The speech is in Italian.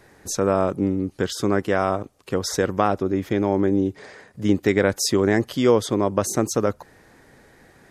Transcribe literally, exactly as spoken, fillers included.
È stata una persona che ha, che ha osservato dei fenomeni di integrazione. Anch'io sono abbastanza d'accordo.